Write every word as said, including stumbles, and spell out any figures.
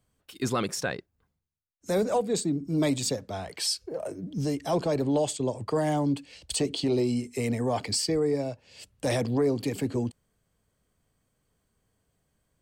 Islamic State? There were obviously major setbacks. The Al-Qaeda have lost a lot of ground, particularly in Iraq and Syria. They had real difficulty